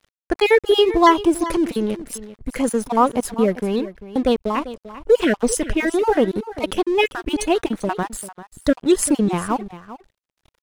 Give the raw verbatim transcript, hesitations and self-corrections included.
But their being black is a convenience, because as long as we are green and they black, we have a superiority that can never be taken from us. Don't you see now?